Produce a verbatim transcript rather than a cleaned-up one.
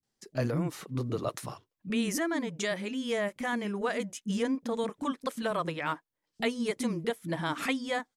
العنف ضد الأطفال. بزمن الجاهلية كان الوأد ينتظر كل طفلة رضيعة أن يتم دفنها حية